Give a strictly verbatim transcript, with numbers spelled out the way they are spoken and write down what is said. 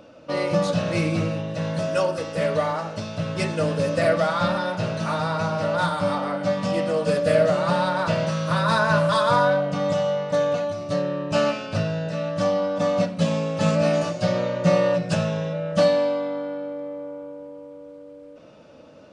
Makes me know that there are, you know that there are, you know that there are.